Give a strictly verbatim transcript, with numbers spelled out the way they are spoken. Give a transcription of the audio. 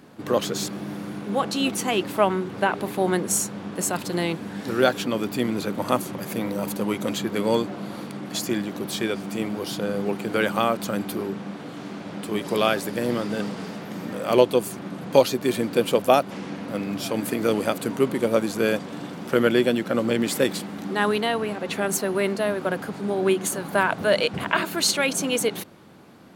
process. What do you take from that performance this afternoon? The reaction of the team in the second half. I think after we conceded the goal, still you could see that the team was uh, working very hard, trying to to equalize the game, and then a lot of positives in terms of that, and some things that we have to improve, because that is the Premier League and you cannot make mistakes. Now we know we have a transfer window, we've got a couple more weeks of that, but it, how frustrating is it